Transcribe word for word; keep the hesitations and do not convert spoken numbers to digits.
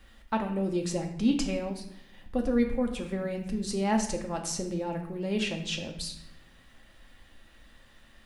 I don't know the exact details, but the reports are very enthusiastic about symbiotic relationships.